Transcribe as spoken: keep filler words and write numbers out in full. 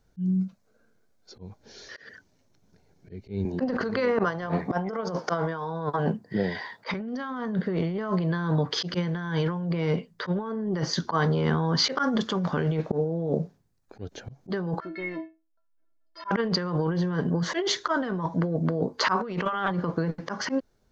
음. 그래서 외계인이 근데 그게 만약 네. 만들어졌다면 네. 굉장한 그 인력이나 뭐 기계나 이런 게 동원됐을 거 아니에요. 시간도 좀 걸리고. 그렇죠. 근데 뭐 그게 잘은 제가 모르지만 뭐 순식간에 막 뭐 뭐 자고 일어나니까 그게 딱 생